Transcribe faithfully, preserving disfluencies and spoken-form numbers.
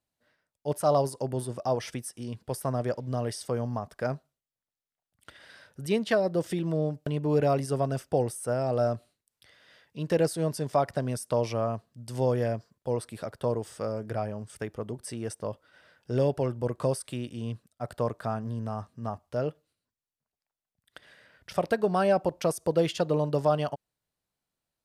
Ocalał z obozu w Auschwitz i postanawia odnaleźć swoją matkę. Zdjęcia do filmu nie były realizowane w Polsce, ale interesującym faktem jest to, że dwoje polskich aktorów grają w tej produkcji. Jest to Leopold Borkowski i aktorka Nina Nattel. czwartego maja podczas podejścia do lądowania